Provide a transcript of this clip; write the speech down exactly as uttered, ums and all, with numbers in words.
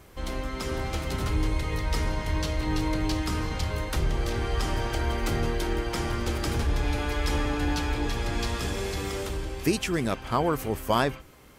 Featuring a powerful five